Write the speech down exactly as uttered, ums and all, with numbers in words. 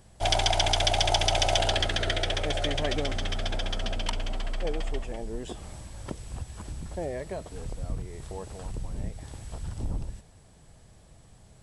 Hey Steve, how you doing? Hey, this is Rich Andrews. Hey, I got this Audi A four to one point eight.